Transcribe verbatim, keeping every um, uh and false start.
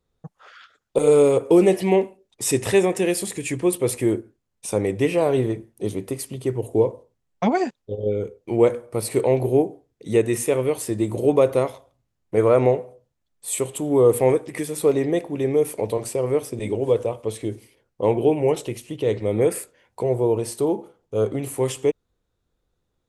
Euh, honnêtement, c'est très intéressant ce que tu poses parce que ça m'est déjà arrivé et je vais t'expliquer pourquoi. Ah ouais? Euh, ouais, parce que en gros, il y a des serveurs, c'est des gros bâtards, mais vraiment, surtout, euh, enfin en fait, que ce soit les mecs ou les meufs en tant que serveur, c'est des gros bâtards parce que, en gros, moi, je t'explique avec ma meuf, quand on va au resto, euh, une fois je paye.